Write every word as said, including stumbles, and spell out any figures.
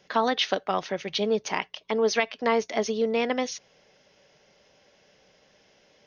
college football for Virginia Tech and was recognized as a unanimous